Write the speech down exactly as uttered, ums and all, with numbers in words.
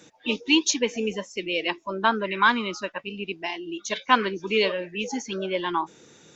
Il principe si mise a sedere, affondando le mani nei suoi capelli ribelli, cercando di pulire dal viso i segni della notte.